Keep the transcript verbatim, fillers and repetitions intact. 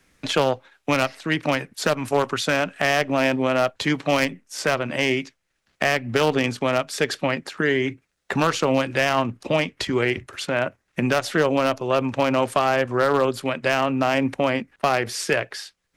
went up three point seven four percent. Ag land went up two point seven eight. Ag buildings went up six point three. Commercial went down zero point two eight percent. Industrial went up eleven point oh five. Railroads went down nine point five six.